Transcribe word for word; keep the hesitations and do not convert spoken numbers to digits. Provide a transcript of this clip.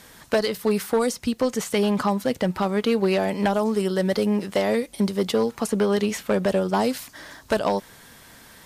But if we force people to stay in conflict and poverty, we are not only limiting their individual possibilities for a better life, but also